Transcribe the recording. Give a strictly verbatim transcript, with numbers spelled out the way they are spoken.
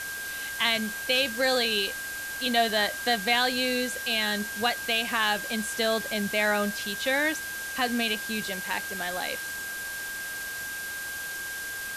And they've really, you know, the, the values and what they have instilled in their own teachers has made a huge impact in my life.